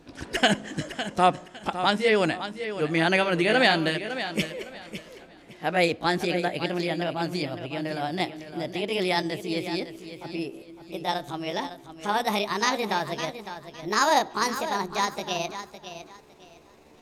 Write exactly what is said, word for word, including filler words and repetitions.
පන්සියය ඕනේ. මේ යන ගමන දිගටම යන්න. හැබැයි පන්සිය එකටම ලියන්න බෑ පන්සිය. අපිට කියන්න වෙලාවක් නැහැ. ටික ටික ලියන්න සිය සිය අපි එදාට සම වෙලා කවදා හරි අනාගත දවසක නව පන්සිය පනස් ජාතකයේ